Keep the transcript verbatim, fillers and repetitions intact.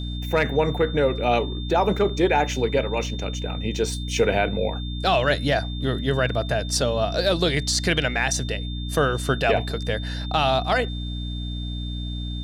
Frank, one quick note. Uh, Dalvin Cook did actually get a rushing touchdown. He just should have had more. Oh, right. Yeah, you're you're right about that. So, uh, look, it just could have been a massive day for, for Dalvin yeah. Cook there. Uh, all right.